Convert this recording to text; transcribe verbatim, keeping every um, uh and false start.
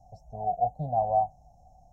to Okinawa